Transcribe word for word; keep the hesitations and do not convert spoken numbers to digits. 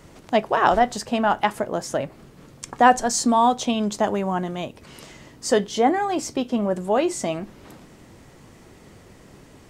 Like, wow, that just came out effortlessly. That's a small change that we want to make. So generally speaking with voicing,